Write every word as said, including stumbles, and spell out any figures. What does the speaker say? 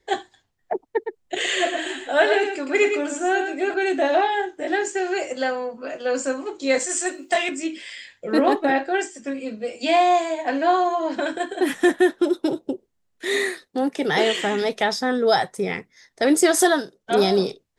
اقول لك كملي كورسات وكده كل ده. آه، ده لو سوي لو لو سابوكي اساسا تاخدي ربع كورس تبقي ب... ياه الله. ممكن، ايوه فاهمك عشان الوقت يعني. طب انتي مثلا اه. يعني